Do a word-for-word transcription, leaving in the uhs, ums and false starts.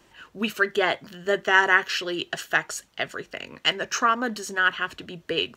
we forget that that actually affects everything. And the trauma does not have to be big.